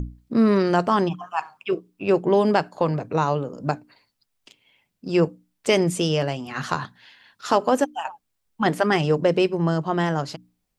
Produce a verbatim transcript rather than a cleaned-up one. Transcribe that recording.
อืม แล้วตอนเนี้ยแบบยุคยุครุ่นแบบคนแบบเราหรือแบบยุคเจนซีอะไรอย่างเงี้ยค่ะเขาก็จะแบบเหมือนสมัยยุคเบบี้บูมเมอร์พ่อแม่เราใช่ไหม